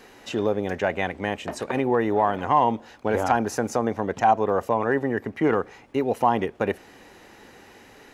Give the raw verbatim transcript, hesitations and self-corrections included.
You're living in a gigantic mansion, so anywhere you are in the home, when yeah. it's time to send something from a tablet or a phone or even your computer, it will find it. But if